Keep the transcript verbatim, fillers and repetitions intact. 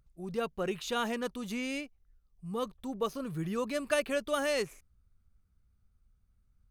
उद्या परीक्षा आहे ना तुझी? मग तू बसून व्हिडिओ गेम काय खेळतो आहेस?